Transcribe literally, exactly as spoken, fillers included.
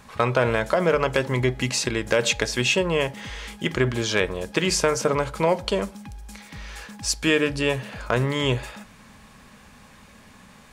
Фронтальная камера на пять мегапикселей, датчик освещения и приближения. Три сенсорных кнопки спереди. Они